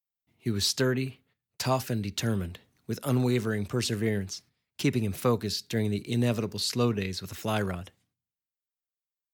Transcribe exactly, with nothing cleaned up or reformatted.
He was sturdy, tough, and determined, with unwavering perseverance, keeping him focused during the inevitable slow days with a fly rod.